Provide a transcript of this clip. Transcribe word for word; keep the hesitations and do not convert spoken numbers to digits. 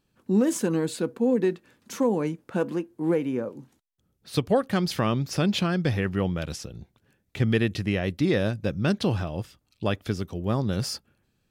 Listener-supported Troy Public Radio. Support comes from Sunshine Behavioral Medicine, committed to the idea that mental health, like physical wellness,